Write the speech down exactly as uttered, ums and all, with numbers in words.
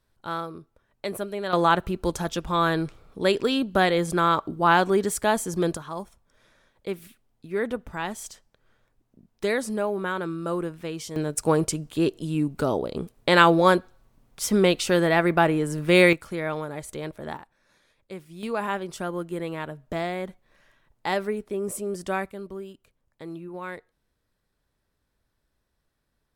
Um, and something that a lot of people touch upon lately, but is not widely discussed, is mental health. If you're depressed, there's no amount of motivation that's going to get you going. And I want to make sure that everybody is very clear on when I stand for that. If you are having trouble getting out of bed, everything seems dark and bleak, and you aren't